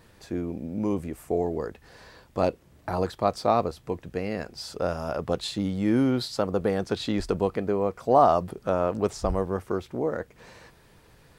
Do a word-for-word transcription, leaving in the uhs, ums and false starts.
to move you forward. But Alex Patsabas booked bands, uh, but she used some of the bands that she used to book into a club uh, with some of her first work.